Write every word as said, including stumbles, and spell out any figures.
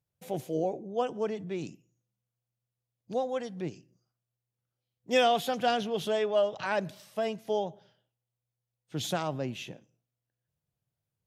for, what would it be? What would it be? You know, sometimes we'll say, well, I'm thankful for salvation.